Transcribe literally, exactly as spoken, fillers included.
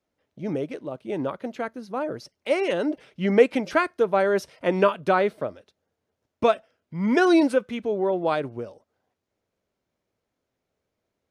you may get lucky and not contract this virus. And you may contract the virus and not die from it. But millions of people worldwide will.